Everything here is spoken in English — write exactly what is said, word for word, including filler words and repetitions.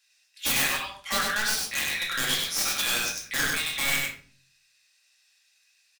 channel partners and integrations such as Airbnb,